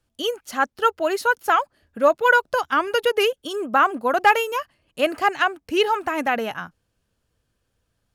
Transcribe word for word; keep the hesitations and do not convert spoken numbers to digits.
ᱤᱧ ᱪᱷᱟᱛᱨᱚ ᱯᱚᱨᱤᱥᱚᱫ ᱥᱟᱶ ᱨᱚᱯᱚᱲ ᱚᱠᱛᱚ ᱟᱢ ᱫᱚ ᱡᱩᱫᱤ ᱤᱧ ᱵᱟᱢ ᱜᱚᱲᱚ ᱫᱟᱲᱮ ᱟᱹᱧᱟᱹ ᱮᱱᱠᱷᱟᱱ ᱟᱢ ᱛᱷᱤᱨ ᱦᱚᱢ ᱛᱟᱦᱮᱸ ᱫᱟᱲᱮᱭᱟᱜᱼᱟ ᱾